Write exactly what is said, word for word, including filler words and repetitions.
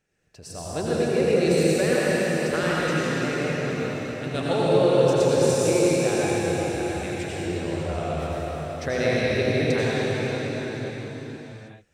To solve. In the beginning, you spent time to training, and the whole goal is to escape that hamster wheel of training and giving your time.